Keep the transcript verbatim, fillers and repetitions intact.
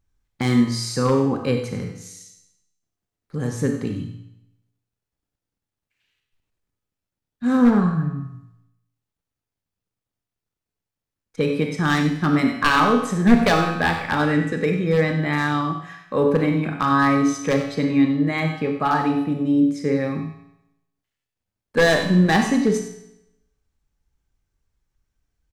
And so it is. Blessed be. Take your time coming out, coming back out into the here and now, opening your eyes, stretching your neck, your body if you need to. The message is